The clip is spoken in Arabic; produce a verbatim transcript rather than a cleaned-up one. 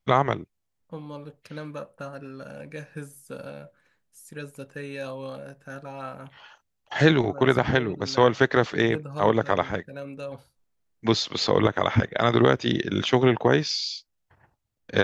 العمل. أمال الكلام بقى بتاع ال- جهز آه، السيرة الذاتية وتعالى حلو، على كل ده سبيل حلو، بس هو الفكرة في ايه؟ الهيد اقول لك هانتر على حاجة. والكلام ده. بص بص اقول لك على حاجة. انا دلوقتي الشغل الكويس